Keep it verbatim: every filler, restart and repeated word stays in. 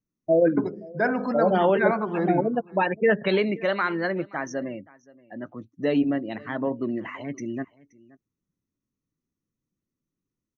هاقول لك، ده اللي كنا أنا هاقول متربيين عليه لك واحنا أنا صغيرين. هاقول لك وبعد كده تكلمني كلام عن الأنمي بتاع زمان. أنا كنت دايمًا يعني حاجة برضه من الحاجات اللي أنا